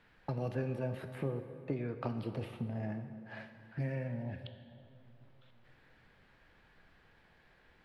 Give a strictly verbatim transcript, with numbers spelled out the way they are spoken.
あ、もう全然普通っていう感じですね。ええ